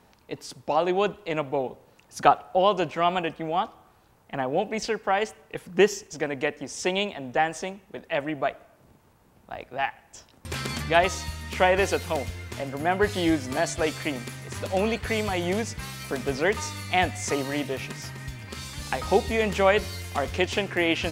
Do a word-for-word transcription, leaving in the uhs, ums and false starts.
It's Bollywood in a bowl. It's got all the drama that you want, and I won't be surprised if this is gonna get you singing and dancing with every bite. Like that. Guys, try this at home. And remember to use Nestle cream. It's the only cream I use for desserts and savory dishes. I hope you enjoyed our kitchen creation